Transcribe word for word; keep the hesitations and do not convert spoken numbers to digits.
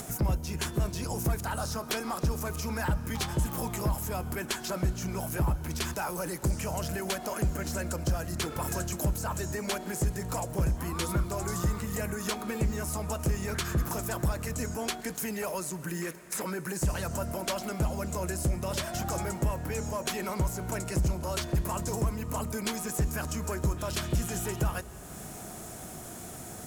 m'a dit lundi au five t'as la chapelle, mardi au five tu mets à bitch. Si le procureur fait appel, jamais tu nous reverras bitch. Ah ouais les concurrents je les wet en une punchline comme Jalito. Parfois tu crois observer des mouettes mais c'est des corbeaux albinos. Même dans le yin il y a le yang mais les miens s'en battent les yucks. Ils préfèrent braquer des banques que de finir aux oubliettes. Sur mes blessures y'a pas de bandage, number one dans les sondages. J'suis quand même pas bé, pas bien, non non c'est pas une question d'âge. Ils parlent de W A M, ils parlent de nous, ils essaient de faire du boycottage. Ils essayent d'arrêter